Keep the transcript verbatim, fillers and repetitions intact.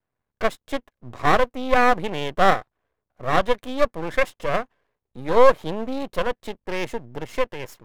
कश्चित् भारतीयाभिनेता राजकीयपुरुषश्च यो हिन्दीचलच्चित्रेषु दृश्यते स्म।